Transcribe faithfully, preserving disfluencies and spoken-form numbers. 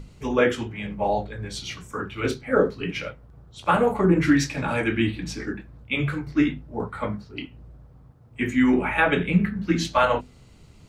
The legs will be involved, and this is referred to as paraplegia. Spinal cord injuries can either be considered incomplete or complete. If you have an incomplete spinal